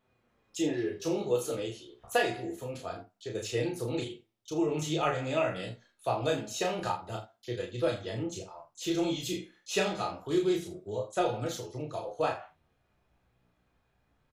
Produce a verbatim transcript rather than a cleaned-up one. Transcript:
近日，中国自媒体再度疯传这个前总理朱镕基二零零二年访问香港的这个一段演讲，其中一句“香港回归祖国，在我们手中搞坏”。